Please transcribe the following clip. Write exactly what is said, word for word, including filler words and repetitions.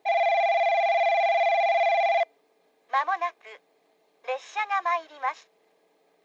まもなく列車が参ります。